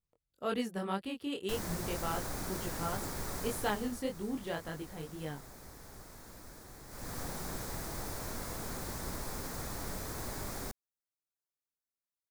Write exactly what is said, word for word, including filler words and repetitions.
اور اس دھماکے کے ایک گھنٹے بعد وہ جہاز اس ساحل سے دور جاتا دکھائی دیا۔